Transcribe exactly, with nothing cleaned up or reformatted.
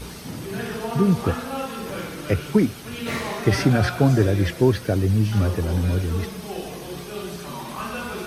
Dunque, è qui che si nasconde la risposta all'enigma della memoria di Spinoza.